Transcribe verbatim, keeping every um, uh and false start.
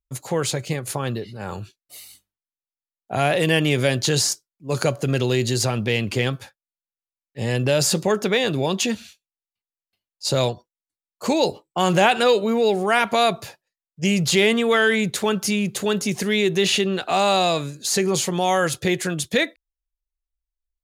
of course, I can't find it now. Uh, in any event, just look up the Middle Ages on Bandcamp and uh, support the band, won't you? So, cool. On that note, we will wrap up the January twenty twenty-three edition of Signals from Mars Patrons Pick.